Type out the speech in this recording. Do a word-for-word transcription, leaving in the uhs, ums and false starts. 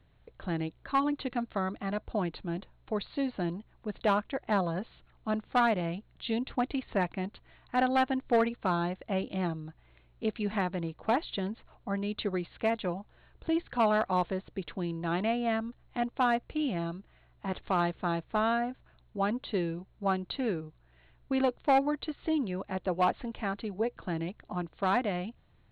Clinic calling to confirm an appointment for Susan with Doctor Ellis on Friday, June twenty-second at eleven forty-five a m If you have any questions or need to reschedule, please call our office between nine a m and five p m at five five five, one two one two. We look forward to seeing you at the Watson County W I C Clinic on Friday,